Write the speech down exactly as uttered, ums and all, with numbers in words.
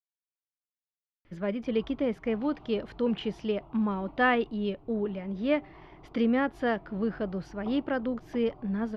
Производители китайской водки, в том числе Маотай и У Лянье, стремятся к выходу своей продукции на